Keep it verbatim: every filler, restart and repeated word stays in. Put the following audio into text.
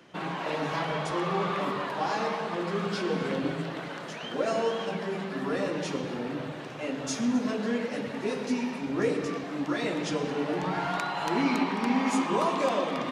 and have a total of five hundred children, twelve hundred grandchildren, and two hundred fifty great-grandchildren, please welcome